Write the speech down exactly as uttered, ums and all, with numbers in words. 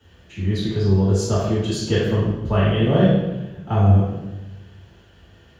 use because a lot of stuff you'll just get from playing anyway. Um,